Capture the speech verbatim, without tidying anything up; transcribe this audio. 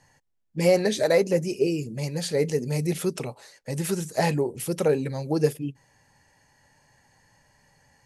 ما هي النشأة العدلة دي ايه؟ ما هي النشأة العدلة دي، ما هي دي الفطرة، ما هي دي فطرة اهله، الفطرة اللي موجودة فيه.